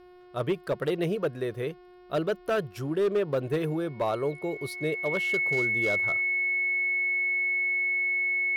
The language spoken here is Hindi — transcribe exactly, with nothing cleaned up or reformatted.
अभी कपड़े नहीं बदले थे, अलबत्ता जूड़े में बंधे हुए बालों को उसने अवश्य खोल दिया था।